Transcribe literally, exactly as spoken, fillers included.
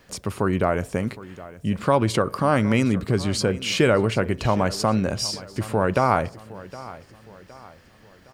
before you died, I think, you'd probably start crying mainly because you said, shit, I wish I could tell my son this before I die.